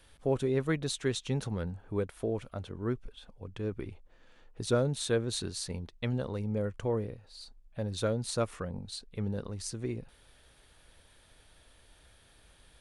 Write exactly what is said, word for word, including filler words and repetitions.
For to every distressed gentleman who had fought under Rupert or Derby, his own services seemed eminently meritorious, and his own sufferings eminently severe.